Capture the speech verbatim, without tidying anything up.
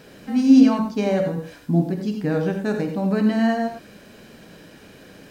Vie entière, mon petit cœur, je ferai ton bonheur.